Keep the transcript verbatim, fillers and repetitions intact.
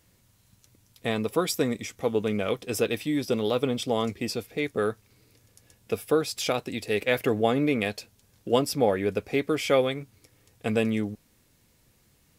And the first thing that you should probably note is that if you used an eleven inch long piece of paper, the first shot that you take after winding it once more, you had the paper showing, and then you